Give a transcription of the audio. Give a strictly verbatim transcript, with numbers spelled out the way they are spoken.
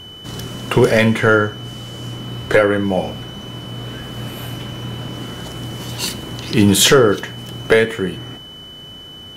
to enter pairing mode. Insert battery.